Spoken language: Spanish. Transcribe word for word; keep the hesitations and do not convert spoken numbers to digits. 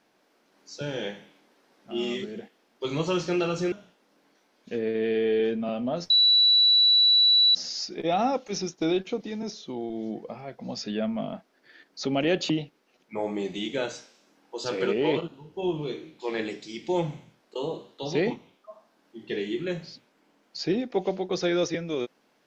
Sí. A Y ver. pues no sabes qué andar haciendo. Eh, nada más. Eh, ah, pues este, de hecho tiene su. Ah, ¿cómo se llama? Su mariachi. No me digas. O sea, pero todo el Sí. grupo, güey, con el equipo, todo, todo Sí. con- increíble. Sí, poco a poco se ha ido haciendo.